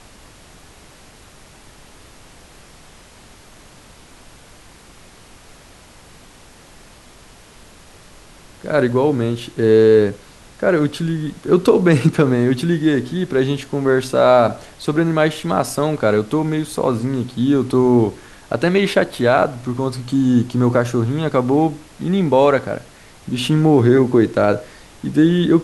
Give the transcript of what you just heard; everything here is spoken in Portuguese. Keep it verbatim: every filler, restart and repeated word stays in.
Cara, igualmente. É, cara, eu te liguei. Eu tô bem também. Eu te liguei aqui pra gente conversar sobre animais de estimação, cara. Eu tô meio sozinho aqui, eu tô até meio chateado por conta que, que meu cachorrinho acabou indo embora, cara. O bichinho morreu, coitado. E daí eu